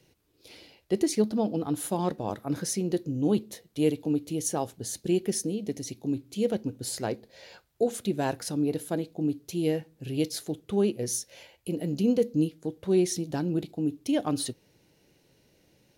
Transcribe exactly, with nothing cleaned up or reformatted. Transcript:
Dit is heeltemal onaanvaarbaar, aangesien dit nooit deur die komitee self bespreek is nie. Dit is die komitee wat moet besluit of die werksaamhede van die komitee reeds voltooi is, en indien dit nie voltooi is nie, dan moet die komitee aansoek